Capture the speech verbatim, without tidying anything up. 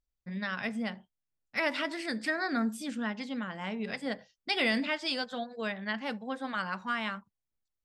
人呐，而且而且他就是真的能记出来这句马来语，而且那个人他是一个中国人呐，他也不会说马来话呀。